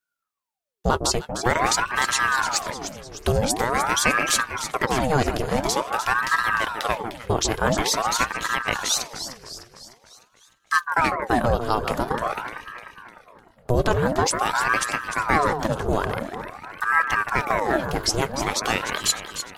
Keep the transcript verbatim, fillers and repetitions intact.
Lapsi varhaisen lapsuudesta tunnistaa seksin ja joitakin näitä sitten vuosien asioissa vai olla haukematon. Puutarhan vastaajasta löytänyt huoneen. Oikeaksi jättävästä